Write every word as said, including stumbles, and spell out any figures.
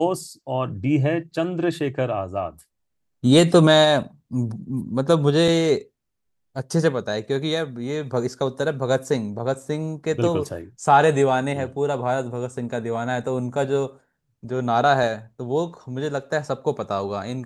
बोस और डी है चंद्रशेखर आजाद। ये तो मैं मतलब मुझे अच्छे से पता है, क्योंकि यार ये भग, इसका उत्तर है भगत सिंह। भगत सिंह के तो बिल्कुल सही। सारे दीवाने हैं, हम्म, पूरा भारत भगत सिंह का दीवाना है, तो उनका जो जो नारा है तो वो मुझे लगता है सबको पता होगा। इन